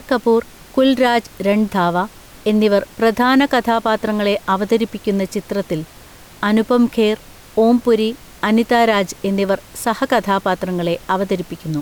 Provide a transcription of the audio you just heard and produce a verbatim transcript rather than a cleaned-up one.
കപൂർ, കുൽരാജ് രൺധാവ എന്നിവർ പ്രധാന കഥാപാത്രങ്ങളെ അവതരിപ്പിക്കുന്ന ചിത്രത്തിൽ അനുപം ഖേർ, ഓം പുരി, അനിത രാജ് എന്നിവർ സഹകഥാപാത്രങ്ങളെ അവതരിപ്പിക്കുന്നു.